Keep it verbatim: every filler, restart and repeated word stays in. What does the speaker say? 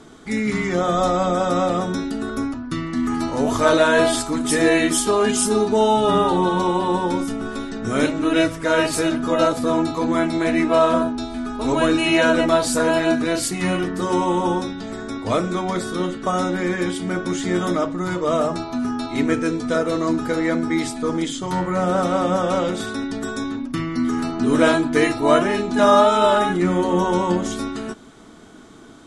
Ojalá escuchéis hoy su voz, no endurezcáis el corazón como en Meribá, como el día de Masá en el desierto, cuando vuestros padres me pusieron a prueba y me tentaron aunque habían visto mis obras. Durante cuarenta años